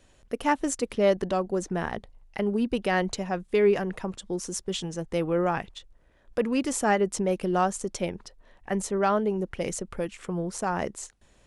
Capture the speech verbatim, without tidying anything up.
The Kaffirs declared the dog was mad, and we began to have very uncomfortable suspicions that they were right. But we decided to make a last attempt, and surrounding the place approached from all sides.